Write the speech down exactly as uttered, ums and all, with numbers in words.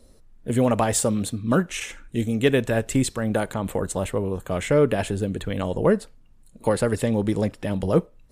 If you want to buy some, some merch, you can get it at teespring.com forward slash RoboCall show. Dashes in between all the words. Of course, everything will be linked down below.